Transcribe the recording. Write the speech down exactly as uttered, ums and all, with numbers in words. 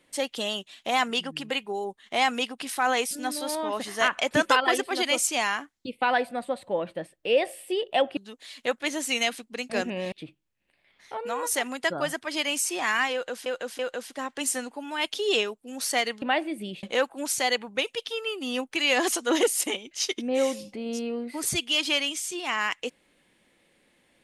sei quem, é amigo que Uhum. brigou, é amigo que fala isso nas suas Nossa, costas. É, ah, é que tanta fala coisa isso pra nas suas, gerenciar. que fala isso nas suas costas. Esse é o que. Tudo. Eu penso assim, né? Eu fico brincando. Uhum. Oh, Nossa, é muita nossa, coisa pra gerenciar. Eu, eu, eu, eu, eu ficava pensando como é que eu, com um o que cérebro, mais existe? eu com um cérebro bem pequenininho, criança, adolescente, Meu Deus. conseguia gerenciar